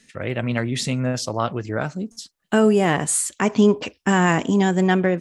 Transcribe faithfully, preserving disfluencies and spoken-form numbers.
right? I mean, are you seeing this a lot with your athletes? Oh, yes. I think, uh, you know, the number of